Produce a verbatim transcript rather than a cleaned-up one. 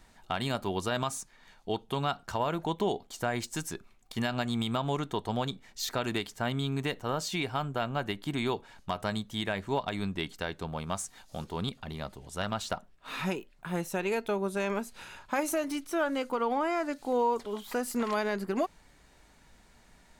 ありがとうございます。夫が変わることを期待しつつ、気長に見守るとともに、叱るべきタイミングで正しい判断ができるよう、マタニティライフを歩んでいきたいと思います。本当にありがとうございました。はい。林さん、ありがとうございます。林さん、実はね、これオンエアでこう、お伝えするのもあれなんですけども、